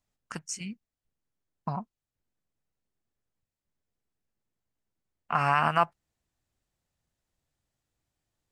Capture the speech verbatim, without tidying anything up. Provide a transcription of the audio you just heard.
그치? 어. 아, 나,